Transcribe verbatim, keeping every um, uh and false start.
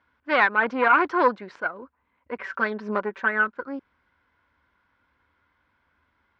"There, my dear, I told you so!" exclaimed his mother triumphantly.